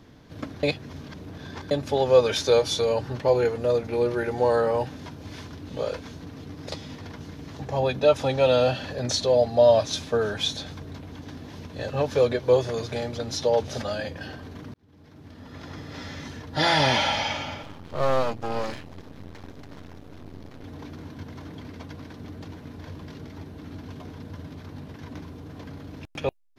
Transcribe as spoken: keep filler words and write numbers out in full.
handful of other stuff, so we'll probably have another delivery tomorrow. But I'm probably definitely gonna install Moss first, and hopefully I'll get both of those games installed tonight. Oh boy.